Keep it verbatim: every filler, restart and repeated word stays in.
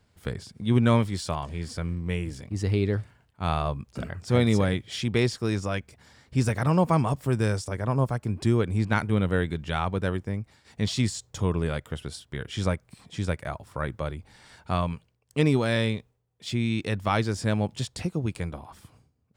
face. You would know him if you saw him. He's amazing. He's a hater. Um, Sorry, so anyway, she basically is like, he's like, I don't know if I'm up for this. Like, I don't know if I can do it. And he's not doing a very good job with everything. And she's totally like Christmas spirit. She's like, she's like Elf, right, buddy? Um, anyway, she advises him, well, just take a weekend off.